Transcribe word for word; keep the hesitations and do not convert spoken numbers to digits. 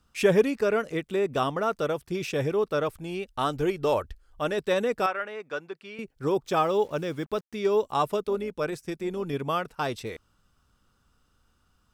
શહેરીકરણ એટલે ગામડા તરફથી શહેરો તરફની આંધળી દોટ અને તેને કારણે ગંદકી, રોગચાળો અને વિપત્તિઓ, આફતોની પરિસ્થિતિનું નિર્માણ થાય છે.